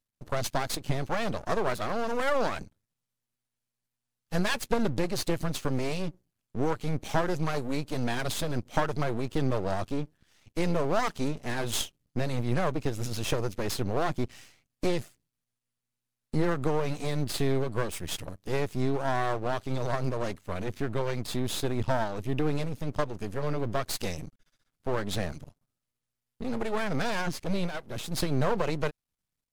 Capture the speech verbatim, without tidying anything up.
press box at Camp Randall. Otherwise, I don't want to wear one. And that's been the biggest difference for me, working part of my week in Madison and part of my week in Milwaukee. In Milwaukee, as many of you know, because this is a show that's based in Milwaukee, if you're going into a grocery store, if you are walking along the lakefront, if you're going to City Hall, if you're doing anything publicly, if you're going to a Bucks game, for example, ain't nobody wearing a mask. I mean, I, I shouldn't say nobody, but